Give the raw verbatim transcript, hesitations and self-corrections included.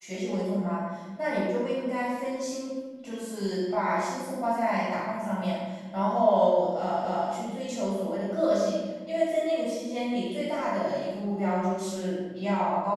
学习为重吗？那你就不应该分心，就是把心思花在打扮上面，然后呃呃去追求所谓的个性，因为在那个期间，你最大的一个目标就是要高。